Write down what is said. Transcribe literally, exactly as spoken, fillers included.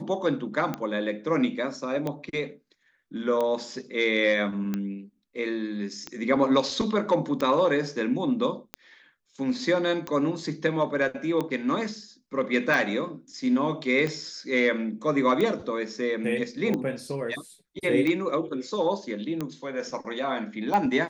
un poco en tu campo, la electrónica, sabemos que los, eh, el, digamos, los supercomputadores del mundo funcionan con un sistema operativo que no es propietario, sino que es eh, código abierto, es, eh, sí, es Linux. Open source. Y el sí. Linux, open source, y el Linux fue desarrollado en Finlandia.